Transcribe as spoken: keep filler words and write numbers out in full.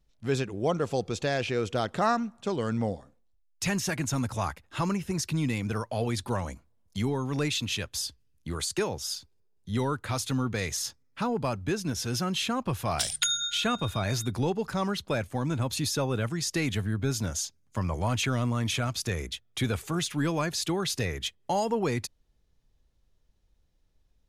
Visit wonderful pistachios dot com to learn more. Ten seconds on the clock. How many things can you name that are always growing? Your relationships, your skills, your customer base. How about businesses on Shopify? Shopify is the global commerce platform that helps you sell at every stage of your business. From the launch your online shop stage to the first real-life store stage, all the way to